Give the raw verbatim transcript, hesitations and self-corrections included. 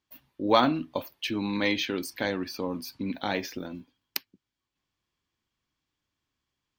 One of two major ski resorts in Iceland.